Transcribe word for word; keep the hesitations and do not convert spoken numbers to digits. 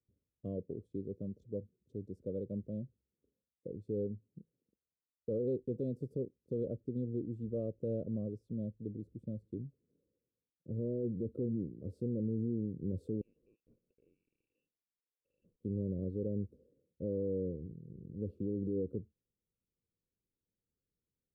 a pouští to tam třeba přes Discovery kampaně. Takže jo, je, je to něco, co, co vy aktivně využíváte a máte s tím nějaké dobré zkušenosti? Hele, jako asi nemůžu nesou tímhle názorem. Ve chvíli, kdy jako